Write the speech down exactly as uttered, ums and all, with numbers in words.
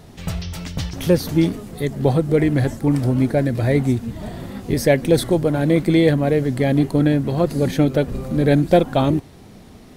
Atlas भी एक बहुत बड़ी महत्वपूर्ण भूमिका निभाएगी। इस एटलस को बनाने के लिए हमारे वैज्ञानिकों ने बहुत वर्षों तक निरंतर काम